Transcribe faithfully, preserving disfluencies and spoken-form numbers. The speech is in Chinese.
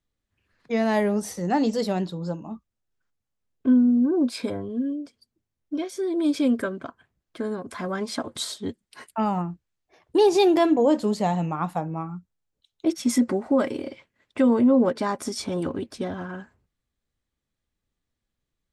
原来如此，那你最喜欢煮什么？嗯，目前应该是面线羹吧，就是那种台湾小吃。啊、面线羹不会煮起来很麻烦吗？诶，其实不会耶，就因为我家之前有一家